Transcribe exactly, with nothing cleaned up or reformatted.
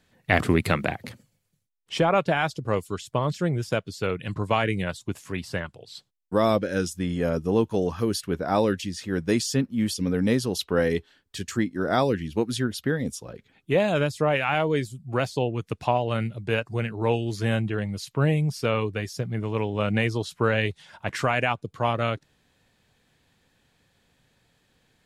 after we come back. Shout out to Astepro for sponsoring this episode and providing us with free samples. Rob, as the uh, the local host with allergies here, they sent you some of their nasal spray to treat your allergies. What was your experience like? Yeah, that's right. I always wrestle with the pollen a bit when it rolls in during the spring, so they sent me the little uh, nasal spray. I tried out the product.